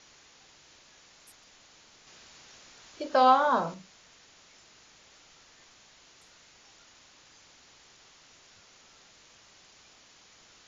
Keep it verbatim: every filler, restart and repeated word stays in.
พี่ตอง